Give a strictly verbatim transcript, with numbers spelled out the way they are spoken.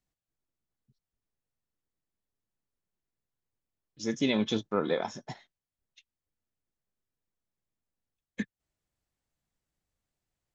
Usted tiene muchos problemas.